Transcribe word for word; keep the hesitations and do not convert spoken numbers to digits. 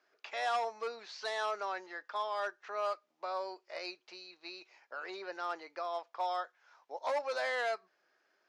Cal Moose sound on your car, truck, boat, A T V, or even on your golf cart? Well, over there